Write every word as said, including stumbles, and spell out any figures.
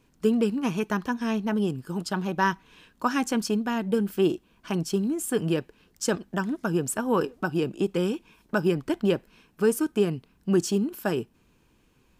Tính đến ngày hai mươi tám tháng hai năm hai nghìn không trăm hai mươi ba, có hai trăm chín mươi ba đơn vị hành chính sự nghiệp chậm đóng bảo hiểm xã hội, bảo hiểm y tế, bảo hiểm thất nghiệp với số tiền mười chín phẩy